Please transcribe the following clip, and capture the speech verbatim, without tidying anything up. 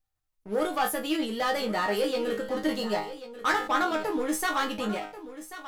ஒரு வசதியும் இல்லாத இந்த அறையை எங்களுக்கு கொடுத்திருக்கீங்க. ஆனா பணம் மட்டும் முழுசா வாங்கிட்டீங்க.